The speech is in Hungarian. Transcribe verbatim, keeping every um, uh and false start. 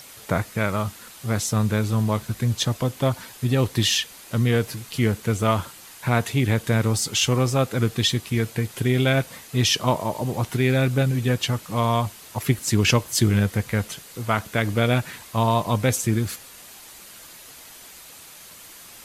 el a Wes Anderson marketing csapata. Ugye ott is, amiatt kijött ez a hát hírheten rossz sorozat, előtt is kijött egy trailer, és a, a, a trailerben ugye csak a, a fikciós akciójeleneteket vágták bele, a, a beszélő